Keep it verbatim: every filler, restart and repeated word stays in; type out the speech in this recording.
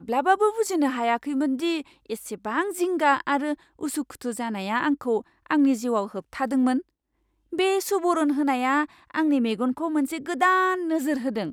माब्लाबाबो बुजिनो हायाखैमोन दि एसेबां जिंगा आरो उसुखुथु जानाया आंखौ आंनि जिउआव होबथादोंमोन। बे सुबुरुन होनाया आंनि मेगनखौ मोनसे गोदान नोजोर होदों।